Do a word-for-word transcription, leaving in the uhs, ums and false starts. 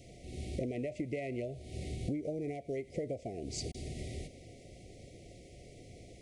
and my nephew Daniel, we own and operate Craigle Farms.